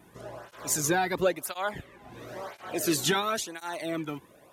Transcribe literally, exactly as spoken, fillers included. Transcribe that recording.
This is Zach, I play guitar. This is Josh, and I am the